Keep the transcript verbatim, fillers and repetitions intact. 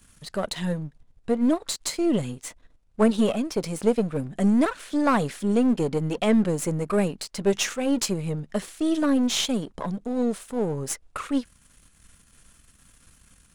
got home, but not too late. When he entered his living room, enough life lingered in the embers in the grate to betray to him a feline shape on all fours, creeping